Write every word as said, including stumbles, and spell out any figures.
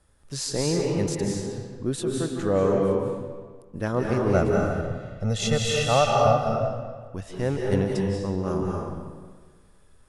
The same instant, Lucifer drove down a lever, and the ship shot up, with him in it alone.